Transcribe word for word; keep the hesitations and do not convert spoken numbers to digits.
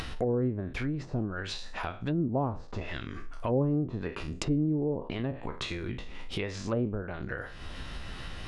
or even three summers have been lost to him, owing to the continual inquietude he has labored under.